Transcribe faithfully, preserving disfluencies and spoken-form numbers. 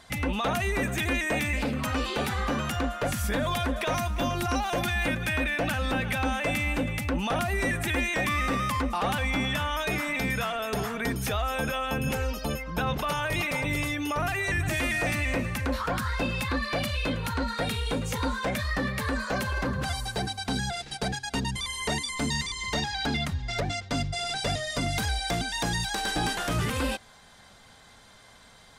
माई जी सेवा का बोलावे देर न लगाई, माई जी आई आई राउर चरण दबाई, माई जी आई आई माई चरण।